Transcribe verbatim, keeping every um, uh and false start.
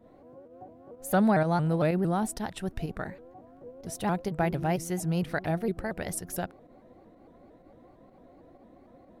Somewhere along the way, we lost touch with paper, distracted by devices made for every purpose except